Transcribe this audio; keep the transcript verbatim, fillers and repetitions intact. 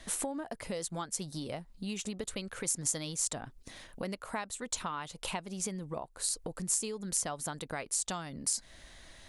Former occurs once a year, usually between Christmas and Easter, when the crabs retire to cavities in the rocks or conceal themselves under great stones.